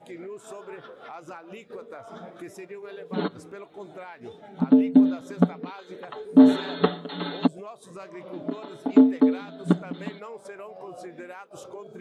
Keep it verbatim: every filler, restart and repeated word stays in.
News sobre as alíquotas que seriam elevadas. Pelo contrário, a alíquota da cesta básica zero. Os nossos agricultores integrados também não serão considerados contribuintes.